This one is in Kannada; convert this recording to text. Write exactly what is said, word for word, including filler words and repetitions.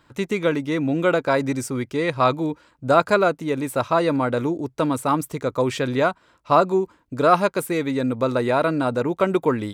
ಅತಿಥಿಗಳಿಗೆ ಮುಂಗಡ ಕಾಯ್ದಿರಿಸುವಿಕೆ ಹಾಗೂ ದಾಖಲಾತಿಯಲ್ಲಿ ಸಹಾಯ ಮಾಡಲು ಉತ್ತಮ ಸಾಂಸ್ಥಿಕ ಕೌಶಲ್ಯ ಹಾಗೂ ಗ್ರಾಹಕ ಸೇವೆಯನ್ನು ಬಲ್ಲ ಯಾರನ್ನಾದರೂ ಕಂಡುಕೊಳ್ಳಿ.